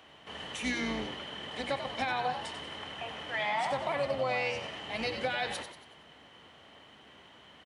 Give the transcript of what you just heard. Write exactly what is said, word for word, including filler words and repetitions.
to pick up a pallet, step out of the way, and it dives